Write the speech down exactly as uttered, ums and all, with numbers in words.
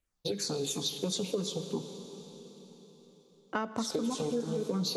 C'est que ça, ça se passe pas surtout. Ah, parce que moi, je...